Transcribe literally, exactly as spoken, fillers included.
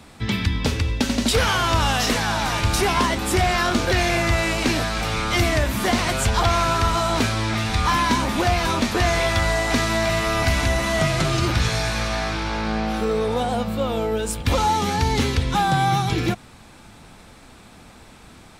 God, God damn me, if that's all I will be. Whoever is pulling